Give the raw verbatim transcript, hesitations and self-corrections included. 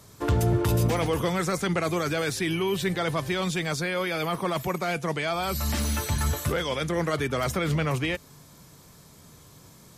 Bueno, pues con estas temperaturas, ya ves, sin luz, sin calefacción, sin aseo y además con las puertas estropeadas. Luego, dentro de un ratito, a las tres menos diez...